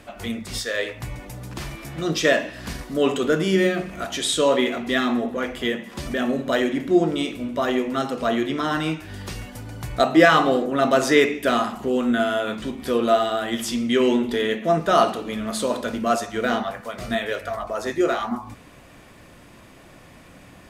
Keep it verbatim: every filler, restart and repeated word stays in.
a ventisei. Non c'è molto da dire, accessori abbiamo qualche, abbiamo un paio di pugni, un, paio, un altro paio di mani, abbiamo una basetta con uh, tutto la, il simbionte e quant'altro, quindi una sorta di base diorama che poi non è in realtà una base diorama.